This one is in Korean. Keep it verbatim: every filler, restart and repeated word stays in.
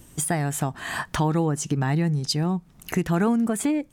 쌓여서 더러워지기 마련이죠. 그 더러운 것을